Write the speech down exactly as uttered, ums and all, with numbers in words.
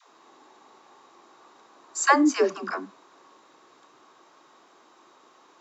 сантехника